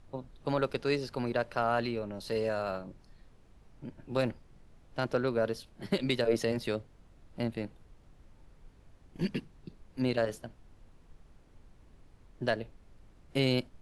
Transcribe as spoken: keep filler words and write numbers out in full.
O como lo que tú dices, como ir a Cali o no sé, a... Bueno, tantos lugares, Villavicencio, en fin. Mira esta, dale. Eh,